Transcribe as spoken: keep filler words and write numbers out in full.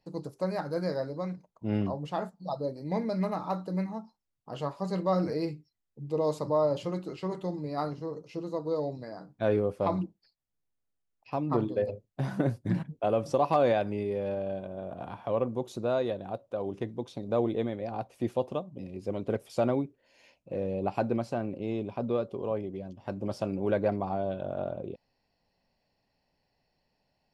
كنت في تانية إعدادي غالبا، امم. أو مش عارف تانية إعدادي. المهم إن أنا قعدت منها عشان خاطر بقى الإيه، الدراسة بقى، شورة شورة أمي يعني، شو- شورة أبويا وأمي يعني. ايوه فاهم. الحمد الحمد الحمد لله. لله. انا بصراحه يعني آه، حوار البوكس ده يعني قعدت، او الكيك بوكسنج ده والام ام اي قعدت فيه فتره، يعني زي ما قلت لك في ثانوي، آه، لحد مثلا ايه، لحد وقت قريب يعني، لحد مثلا اولى جامعه.